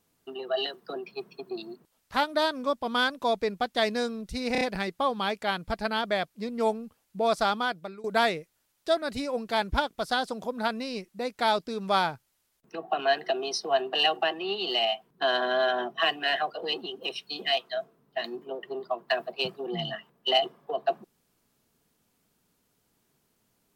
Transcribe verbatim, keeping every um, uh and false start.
หรือว่าเริ่มต้นที่ที่ดีทางด้านงบประมาณก็เป็นปัจจัยหนึ่งที่เฮ็ดให้เป้าหมายการพัฒนาแบบยืนยงบ่สามารถบรรลุได้เจ้าหน้าที่องค์การภาคประชาสังคมท่านนี้ได้กล่าวตื่มว่างบประมาณก็มีส่วนแล้วบัดนี้แหละอ่าผ่านมาเฮาก็เอ่ยอิง เอฟ ดี ไอ เนาะการลงทุนของต่างประเทศอยู่หลายๆและพวกกับ